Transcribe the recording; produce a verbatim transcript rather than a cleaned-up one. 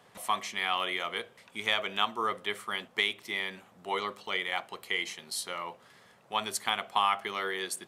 functionality of it. You have a number of different baked-in boilerplate applications. So one that's kind of popular is the